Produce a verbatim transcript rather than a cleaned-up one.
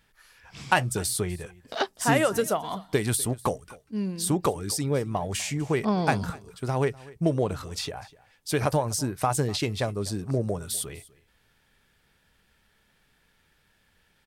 按着衰的，还有这种哦，对，就属狗的，嗯，属狗的是因为卯戌会暗合，嗯、就是它会默默的合起来，所以它通常是发生的现象都是默默的衰。